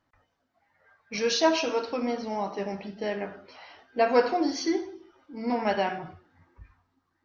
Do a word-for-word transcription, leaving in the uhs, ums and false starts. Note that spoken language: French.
Je cherche votre maison, interrompit-elle. La voit-on d'ici ? Non, madame.